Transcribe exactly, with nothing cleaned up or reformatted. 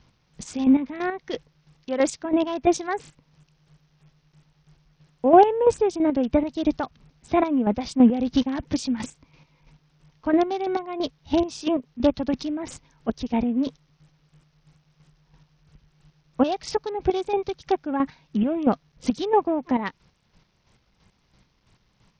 末永くよろしくお願いいたします。応援メッセージなどいただけると、さらに私のやる気がアップします。このメルマガに返信で届きます。お気軽に。お約束のプレゼント企画はいよいよ次の号から